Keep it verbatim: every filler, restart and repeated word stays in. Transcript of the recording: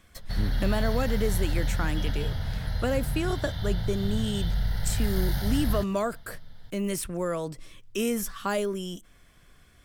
no matter what it is that you're trying to do. But I feel that like the need to leave a mark in this world is highly